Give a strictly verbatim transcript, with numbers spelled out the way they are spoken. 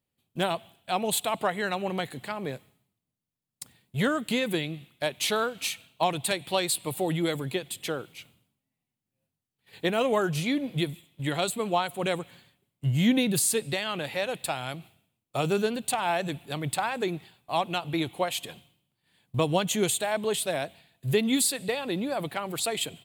Now, I'm going to stop right here and I want to make a comment. Your giving at church ought to take place before you ever get to church. In other words, you, you, your husband, wife, whatever, you need to sit down ahead of time, other than the tithe. I mean, tithing ought not be a question. But once you establish that, then you sit down and you have a conversation.